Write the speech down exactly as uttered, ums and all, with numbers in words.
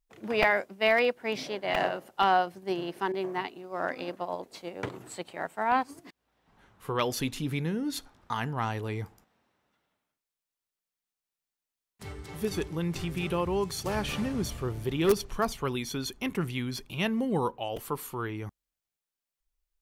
we are very appreciative of the funding that you were able to secure for us. For L C T V News, I'm Riley. Visit lin t v dot org slash news for videos, press releases, interviews, and more, all for free.